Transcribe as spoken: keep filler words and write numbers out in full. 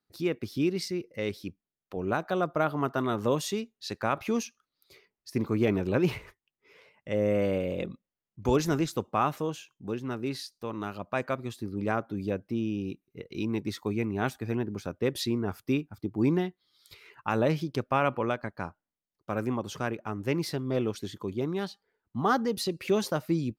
η επιχείρηση έχει πολλά καλά πράγματα να δώσει σε κάποιους, στην οικογένεια δηλαδή. Ε, μπορείς να δεις το πάθος, μπορείς να δεις το να αγαπάει κάποιος τη δουλειά του γιατί είναι της οικογένειάς του και θέλει να την προστατέψει, είναι αυτή, αυτή που είναι, αλλά έχει και πάρα πολλά κακά. Παραδείγματος χάρη, αν δεν είσαι μέλος της οικογένειας, μάντεψε ποιος θα φύγει